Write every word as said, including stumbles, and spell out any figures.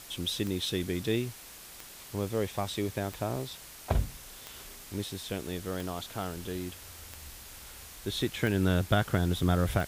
from Sydney C B D, and we're very fussy with our cars, and this is certainly a very nice car indeed. The Citroen in the background, as a matter of fact,